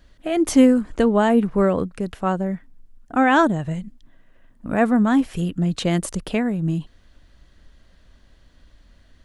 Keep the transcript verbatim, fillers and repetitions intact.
Into the wide world, good father, or out of it, wherever my feet may chance to carry me.